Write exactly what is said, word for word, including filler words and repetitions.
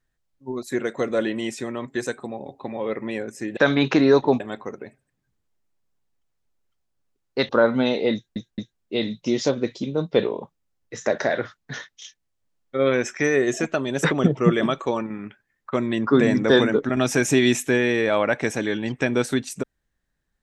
Uh, sí recuerdo al inicio, uno empieza como, como dormido, sí, ya, También he querido ya me acordé. comprarme el, el Tears of the Kingdom, pero está caro Oh, es que ese también es como el problema con, con con Nintendo. Por Nintendo. ejemplo, no sé si viste ahora que salió el Nintendo Switch dos.